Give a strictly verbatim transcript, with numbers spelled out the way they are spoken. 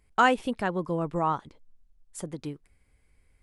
"I think I will go abroad," said the Duke.